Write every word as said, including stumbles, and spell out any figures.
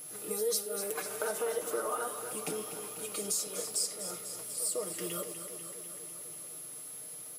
You know, this blunt, I've had it for a while. You can, you can see it's uh, sort of beat up.